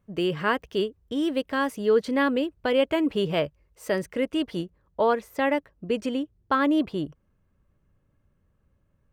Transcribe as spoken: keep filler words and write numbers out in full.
देहात के ई विकास योजना में पर्यटन भी है, संस्कृति भी और सड़क, बिजली, पानी भी।